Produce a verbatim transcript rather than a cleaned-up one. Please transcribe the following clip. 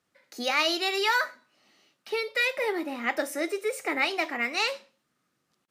気合い入れるよ。県大会まであと数日しかないんだからね。